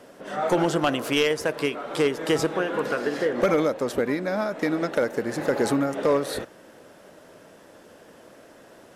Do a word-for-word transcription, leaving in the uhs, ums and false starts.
¿Cómo se manifiesta? ¿Qué, qué, qué se puede contar del tema? Bueno, la tosferina tiene una característica que es una tos